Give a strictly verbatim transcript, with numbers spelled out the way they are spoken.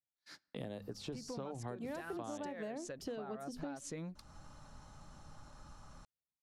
And it, it's just People so hard to find. You're not going to go back there to what's his face?